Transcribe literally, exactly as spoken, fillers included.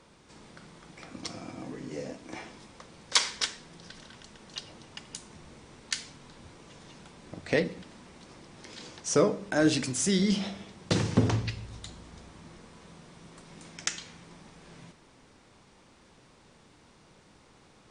Come on, where you at? Okay. So, as you can see,